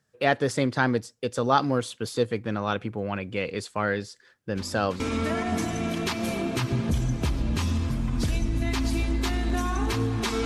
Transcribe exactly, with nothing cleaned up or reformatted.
at the same time, it's it's a lot more specific than a lot of people want to get as far as themselves.